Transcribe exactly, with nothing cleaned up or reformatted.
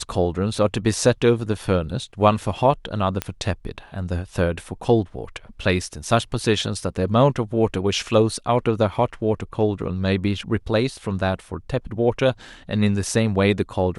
cauldrons are to be set over the furnace, one for hot, another for tepid, and the third for cold water, placed in such positions that the amount of water which flows out of the hot water cauldron may be replaced from that for tepid water, and in the same way the cauldron